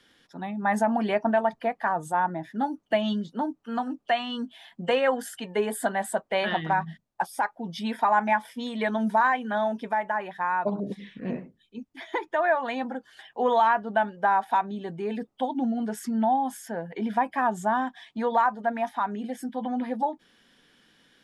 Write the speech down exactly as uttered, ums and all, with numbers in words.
Né? Mas a mulher, quando ela quer casar, minha filha, não tem, não, não tem Deus que desça nessa terra é. para sacudir, falar, minha filha, não vai não, que vai dar errado. É. Então eu lembro o lado da, da família dele, todo mundo assim, nossa, ele vai casar, e o lado da minha família, assim, todo mundo revoltado.